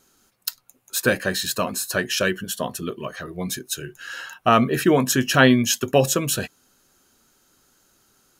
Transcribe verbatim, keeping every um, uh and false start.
staircase is starting to take shape and starting to look like how we want it to. Um, if you want to change the bottom, so